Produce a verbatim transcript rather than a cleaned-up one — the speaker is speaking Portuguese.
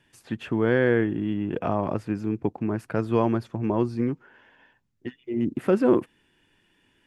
streetwear e a- às vezes um pouco mais casual, mais formalzinho. E, e fazer,